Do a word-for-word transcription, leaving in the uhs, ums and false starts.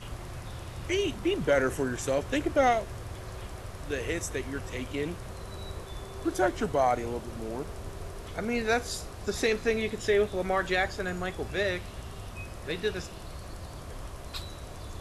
Be be better for yourself. Think about the hits that you're taking. Protect your body a little bit more. I mean, that's the same thing you could say with Lamar Jackson and Michael Vick. They did this.